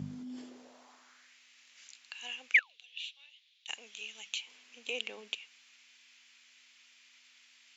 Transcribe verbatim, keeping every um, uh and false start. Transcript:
Кораблик большой, так делать, где люди?